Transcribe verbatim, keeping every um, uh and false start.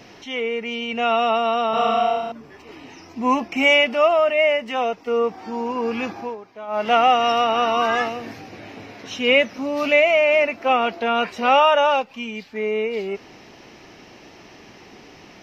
cherry না বুকে ধরে যত ফুল ফোটালা সে ফুলের কাঁটা ছাড়া কি পে